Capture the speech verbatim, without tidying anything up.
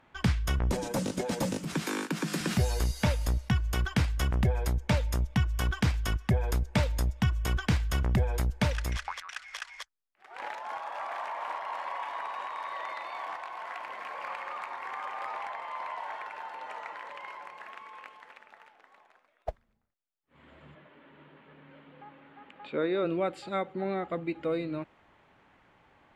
So yun, what's up mga kabitoy, no?